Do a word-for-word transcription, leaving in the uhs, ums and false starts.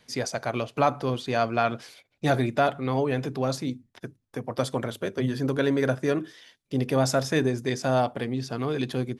y a sacar los platos y a hablar y a gritar, ¿no? Obviamente tú vas y te, te portas con respeto. Y yo siento que la inmigración tiene que basarse desde esa premisa, ¿no? Del hecho de que